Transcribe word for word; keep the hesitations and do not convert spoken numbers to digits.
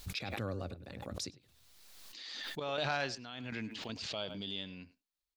Chapter eleven bankruptcy? Well, it has nine hundred twenty-five million